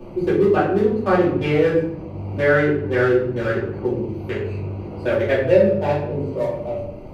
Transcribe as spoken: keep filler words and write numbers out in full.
So like little tiny gears, very, very, very cool fish. So we have them back in stock.